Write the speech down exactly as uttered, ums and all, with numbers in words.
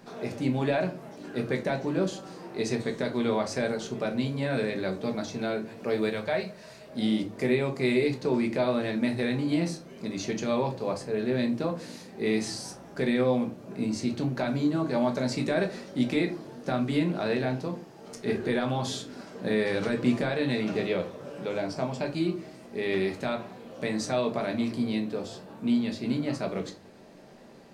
estimular espectáculos. Ese espectáculo va a ser Super Niña, del autor nacional Roy Berocay, y creo que esto, ubicado en el mes de la niñez, el dieciocho de agosto va a ser el evento, es, creo, insisto, un camino que vamos a transitar y que también, adelanto, esperamos eh, repicar en el interior. Lo lanzamos aquí, eh, está pensado para mil quinientos niños y niñas aproximadamente.